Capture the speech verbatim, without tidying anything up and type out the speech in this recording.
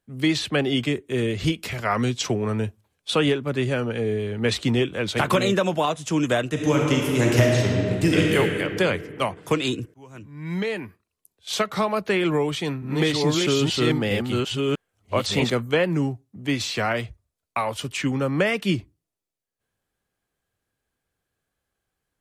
hvis man ikke øh, helt kan ramme tonerne, så hjælper det her øh, maskinel. Altså der er kun en, der må bruge autotune i verden. Det burde det, fordi han kan det. Gider ikke. Jo, ja, det er rigtigt. Nå. Kun én. Men så kommer Dale Rosen med sin søde, søde Maggie og tænker, hvad nu, hvis jeg autotuner Maggie?